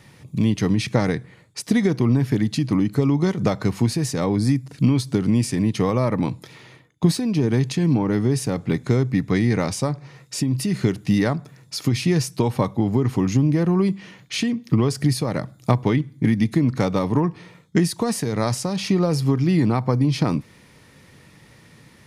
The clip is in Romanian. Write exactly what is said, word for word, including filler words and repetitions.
Nici o mișcare. Strigătul nefericitului călugăr, dacă fusese auzit, nu stârnise nicio alarmă. Cu sânge rece, Moreve se aplecă, pipăi rasa, simți hârtia, sfâșie stofa cu vârful jungherului și luă scrisoarea. Apoi, ridicând cadavrul, îi scoase rasa și l-a zvârli în apa din șant.